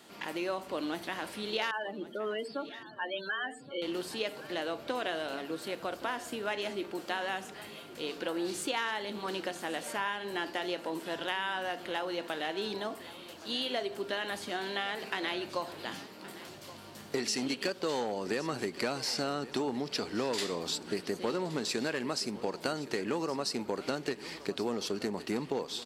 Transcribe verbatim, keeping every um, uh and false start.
a Dios por nuestras afiliadas y todo eso. Además, eh, Lucía, la doctora Lucía Corpazzi, varias diputadas eh, provinciales, Mónica Salazar, Natalia Ponferrada, Claudia Paladino y la diputada nacional Anaí Costa. El sindicato de amas de casa tuvo muchos logros. Este, ¿Podemos mencionar el más importante, el logro más importante que tuvo en los últimos tiempos?